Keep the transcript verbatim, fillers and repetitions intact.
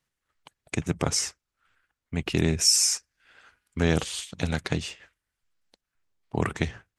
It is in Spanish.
¿Qué te pasa? ¿Me quieres ver en la calle? ¿Por qué?